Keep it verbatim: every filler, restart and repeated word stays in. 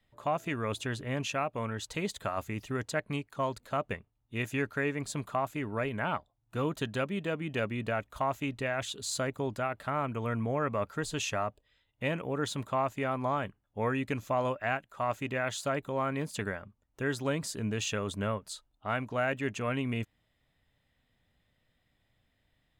Coffee roasters and shop owners taste coffee through a technique called cupping. If you're craving some coffee right now, go to w w w dot coffee dash cycle dot com to learn more about Chris's shop and order some coffee online. Or you can follow at coffee dash cycle on Instagram. There's links in this show's notes. I'm glad you're joining me.